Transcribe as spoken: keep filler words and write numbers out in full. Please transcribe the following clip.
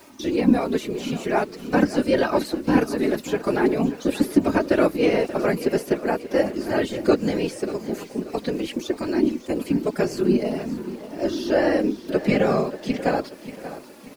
Żyjemy od osiemdziesięciu lat. Bardzo wiele osób, bardzo wiele w przekonaniu, że wszyscy bohaterowie obrońcy Westerplatte znaleźli godne miejsce w Ochówku. O tym byliśmy przekonani. Ten film pokazuje, że dopiero kilka lat